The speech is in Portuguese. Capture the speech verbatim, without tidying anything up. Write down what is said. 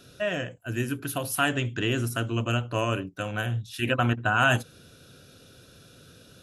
É, às vezes o pessoal sai da empresa, sai do laboratório, então, né, chega na metade.